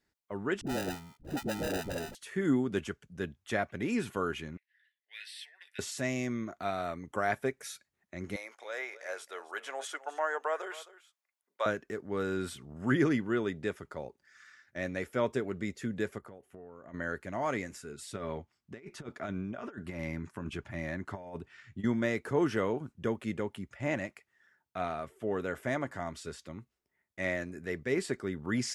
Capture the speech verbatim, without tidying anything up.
originally Super Mario Brothers two, the the Japanese version, was sort of the same um, graphics and gameplay as the original Super Mario Brothers, but it was really, really difficult. And they felt it would be too difficult for American audiences. So they took another game from Japan called Yume Kojo Doki Doki Panic uh, for their Famicom system. And they basically reset